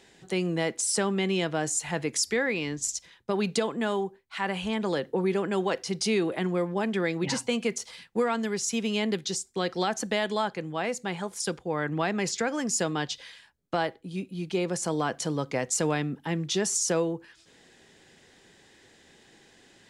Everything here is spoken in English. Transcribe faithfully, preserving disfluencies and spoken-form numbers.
thing that so many of us have experienced, but we don't know how to handle it, or we don't know what to do. And we're wondering, we yeah. just think it's, we're on the receiving end of just like lots of bad luck. And why is my health so poor? And why am I struggling so much? But you, you gave us a lot to look at. So I'm, I'm just so